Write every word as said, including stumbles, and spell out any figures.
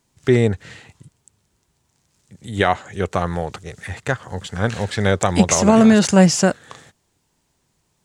nappiin ja jotain muutakin. Ehkä, onko näin? Onko siinä jotain muuta? Eikö valmiuslaissa